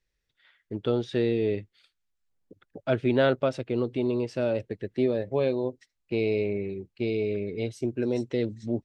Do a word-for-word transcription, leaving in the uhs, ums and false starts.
Entonces, al final pasa que no tienen esa expectativa de juego, que, que es simplemente